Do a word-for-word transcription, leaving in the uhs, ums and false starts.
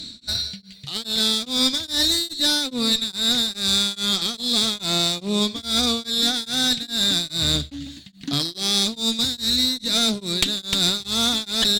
اللهم لجاونا اللهم مولانا اللهم لجاونا